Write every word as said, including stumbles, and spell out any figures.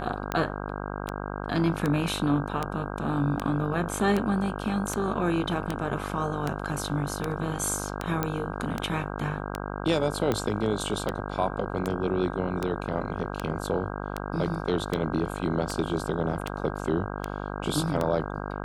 a, an informational pop-up um, on the website when they cancel, or are you talking about a follow-up customer service? How are you going to track that? Yeah, that's what I was thinking. It's just like a pop-up when they literally go into their account and hit cancel. Mm-hmm. Like there's going to be a few messages they're going to have to click through. Just mm-hmm. kind of like